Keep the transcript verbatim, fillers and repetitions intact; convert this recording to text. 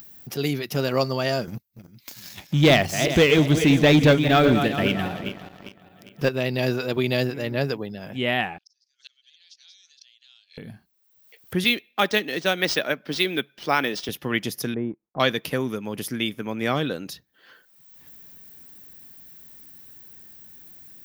To leave it till they're on the way home. Yes, yes. But obviously they don't know that they know. That they know that we know that they know that we know. Yeah. Presume I don't know. Did I miss it? I presume the plan is just probably just to leave, either kill them or just leave them on the island.